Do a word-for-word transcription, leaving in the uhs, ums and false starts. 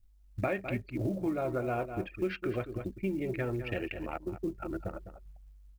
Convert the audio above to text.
Bald gibt's Rucola-Salat mit frisch gewaschenen Pinienkernen, Cherrytomaten und Parmesan.